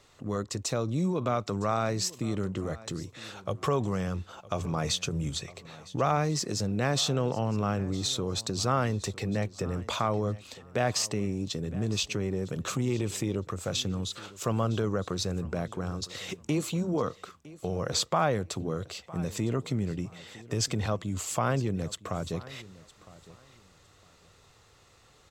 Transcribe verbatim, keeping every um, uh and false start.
work to tell you about the Rise Theater Directory, a program of Maestra Music. Rise is a national online resource designed to connect and empower backstage and administrative and creative theater professionals from underrepresented backgrounds. If you work or aspire to work in the theater community, this can help you find your next project